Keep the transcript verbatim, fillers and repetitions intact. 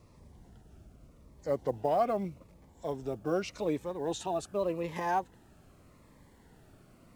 At the bottom of the Burj Khalifa, the world's tallest building, we have